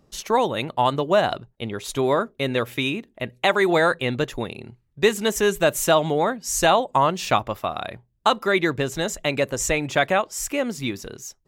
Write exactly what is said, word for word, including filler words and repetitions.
strolling on the web, in your store, in their feed, and everywhere in between. Businesses that sell more sell on Shopify. Upgrade your business and get the same checkout Skims uses.